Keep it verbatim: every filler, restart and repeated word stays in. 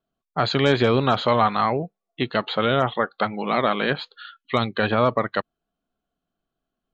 Església d'una sola nau i capçalera rectangular a l'est, flanquejada per capitells.